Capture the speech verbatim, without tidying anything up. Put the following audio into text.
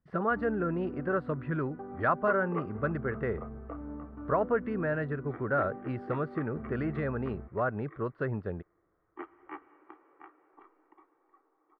సమాజంలోని ఇతర సభ్యులు వ్యాపారాన్ని ఇబ్బంది పెడితే ప్రాపర్టీ మేనేజర్కు కూడా ఈ సమస్యను తెలియజేయమని వారిని ప్రోత్సహించండి.